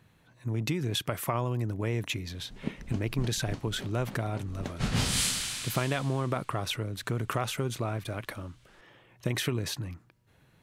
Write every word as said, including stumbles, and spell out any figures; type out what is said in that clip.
And we do this by following in the way of Jesus and making disciples who love God and love others. To find out more about Crossroads, go to crossroads live dot com. Thanks for listening.